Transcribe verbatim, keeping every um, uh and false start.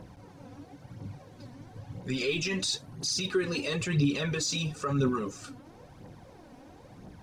The agent secretly entered the embassy from the roof.